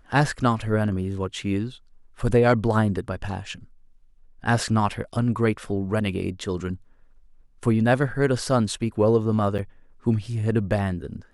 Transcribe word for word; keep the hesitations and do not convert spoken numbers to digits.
Ask not her enemies what she is, for they are blinded by passion. Ask not her ungrateful renegade children, for you never heard a son speak well of the mother whom he had abandoned